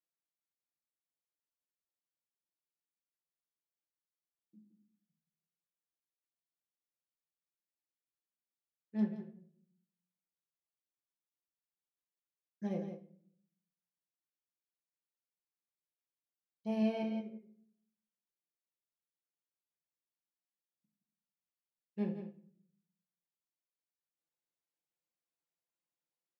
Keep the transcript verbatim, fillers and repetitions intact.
うん。はい。へえ。うん。